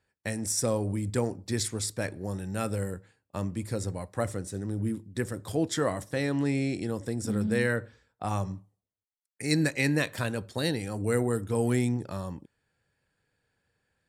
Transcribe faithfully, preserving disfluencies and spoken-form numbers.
And so we don't disrespect one another um, because of our preference. And I mean, we different culture, our family, you know, things that mm-hmm. are there um, in the, in that kind of planning on where we're going. Um,